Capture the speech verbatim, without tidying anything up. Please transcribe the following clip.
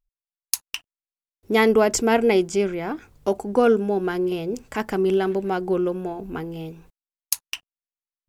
Nyanduat mar Nigeria ok gol mo mang'eny kaka milambo ma golo mo mang'eny.